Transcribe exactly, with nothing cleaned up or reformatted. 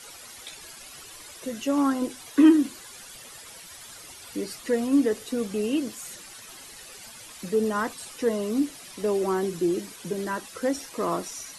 To join, you string the two beads. Do not string the one bead. Do not crisscross